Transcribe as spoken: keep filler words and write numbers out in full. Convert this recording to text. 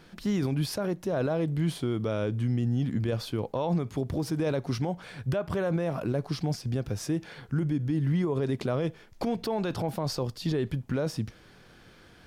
Puis ils ont dû s'arrêter à l'arrêt de bus euh, bah, du Ménil-Hubert-sur-Orne pour procéder à l'accouchement. D'après la mère, l'accouchement s'est bien passé. Le bébé, lui, aurait déclaré « Content d'être enfin sorti, j'avais plus de place. » et